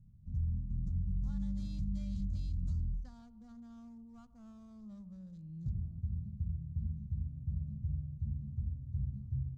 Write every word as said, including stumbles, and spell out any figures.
One of these days these boots are gonna walk all over you.